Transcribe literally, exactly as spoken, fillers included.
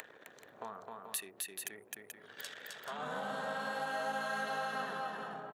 One, two, two, three, three. Ah.